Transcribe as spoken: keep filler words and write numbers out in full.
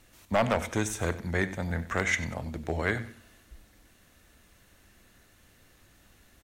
None of this had made an impression on the boy.